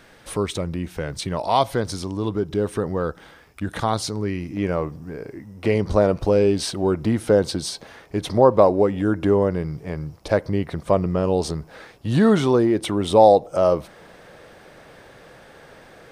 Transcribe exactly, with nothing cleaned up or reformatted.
first on defense. You know, offense is a little bit different where you're constantly, you know, game planning plays, where defense is, it's more about what you're doing and, and technique and fundamentals. And usually it's a result of